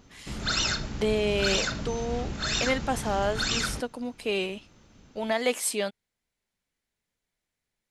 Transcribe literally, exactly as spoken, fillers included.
De tú en el pasado has visto como que una lección